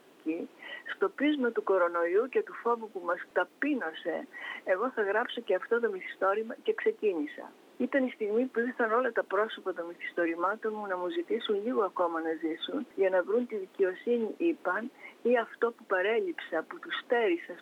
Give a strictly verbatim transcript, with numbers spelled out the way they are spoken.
στο πείσμα του κορονοϊού και του φόβου που μας ταπείνωσε, εγώ θα γράψω και αυτό το μυθιστόρημα και ξεκίνησα. Ήταν η στιγμή που ήρθαν όλα τα πρόσωπα των μυθιστορημάτων μου να μου ζητήσουν λίγο ακόμα να ζήσουν για να βρουν τη δικαιοσύνη, είπαν, ή αυτό που παρέλειψα, που τους στέρισα